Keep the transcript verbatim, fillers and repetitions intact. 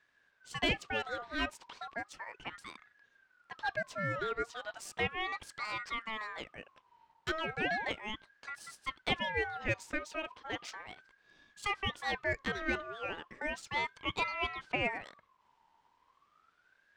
So that's when enhanced paper tour comes in. The paper tour enables you to discover and expand your learning network. And your learning network consists of everyone you have some sort of connection with. So for example, anyone who you're on a course with, or anyone you follow.